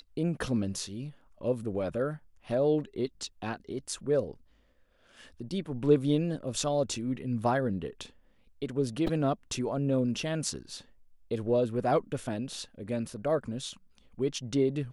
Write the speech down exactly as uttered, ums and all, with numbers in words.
inclemency of the weather held it at its will. The deep oblivion of solitude environed it. It was given up to unknown chances. It was without defense against the darkness, which did